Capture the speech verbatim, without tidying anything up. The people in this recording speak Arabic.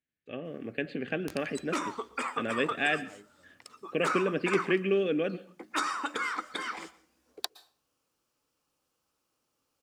آه، ما كانش بيخلّي صلاح يتنفّس، أنا بقيت قاعد الكورة كل ما تيجي في رجله الواد